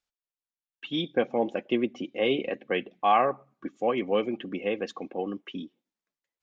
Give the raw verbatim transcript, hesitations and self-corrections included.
P performs activity A at rate R before evolving to behave as component P.